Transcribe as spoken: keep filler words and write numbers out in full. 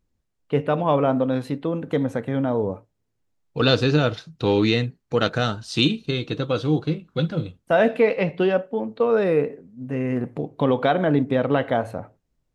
¿Qué estamos hablando? Necesito un- que me saques de una duda. Hola César, ¿todo bien por acá? ¿Sí? ¿Qué, qué te pasó? ¿O qué? Cuéntame. ¿Sabes que estoy a punto de, de pu- colocarme a limpiar la casa?